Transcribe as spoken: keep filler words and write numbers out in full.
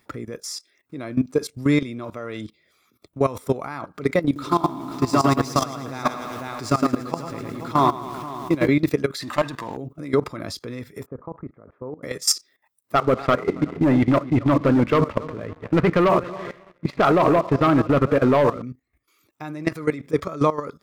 that's, you know, that's really not very well thought out. But again, you can't design a site without, without designing the copy. You can't, you know, even if it looks incredible, I think your point, Espen, if, if the copy's dreadful, it's that website, you know, you've not you've not done your job properly. And I think a lot of, you see that a lot, a lot of designers love a bit of lorem, and they never really, they put a lot,